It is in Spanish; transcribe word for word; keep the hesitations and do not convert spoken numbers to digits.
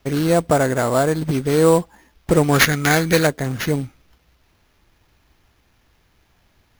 para grabar el video promocional de la canción.